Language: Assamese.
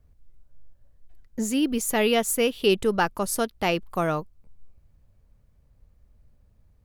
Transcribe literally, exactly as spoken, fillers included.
যি বিচাৰি আছে সেইটো বাকচত টাইপ কৰক।